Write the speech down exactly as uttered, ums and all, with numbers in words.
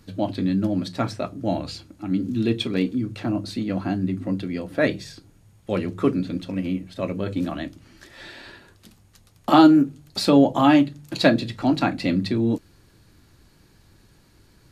What an enormous task that was. I mean, literally, you cannot see your hand in front of your face. Or you couldn't until he started working on it. And so I attempted to contact him to